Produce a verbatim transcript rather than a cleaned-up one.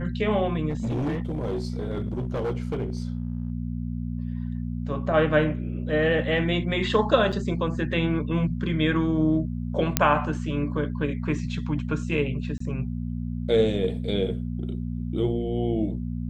que homem, assim, muito né? mais. É brutal a diferença. Total, e vai, é, é meio, meio chocante, assim, quando você tem um primeiro contato, assim, com, com, com esse tipo de paciente, assim. É, é. Eu